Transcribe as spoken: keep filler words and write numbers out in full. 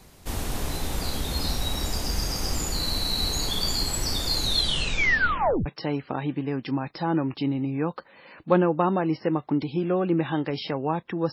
Taifa hivi leo Jumatano mjini New York, Bwana Obama alisema kundi hilo limehangaisha watu wa